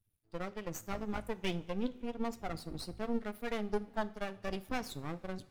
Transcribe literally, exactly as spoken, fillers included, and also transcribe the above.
Electoral del Estado más de veinte mil firmas para solicitar un referéndum contra el tarifazo al transporte.